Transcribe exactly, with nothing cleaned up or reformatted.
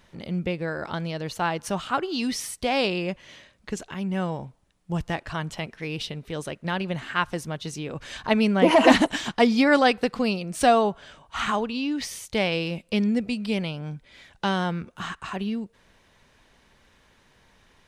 and bigger on the other side. So how do you stay, because I know what that content creation feels like, not even half as much as you. I mean, like yeah. a year like the queen. So how do you stay in the beginning? Um, how do you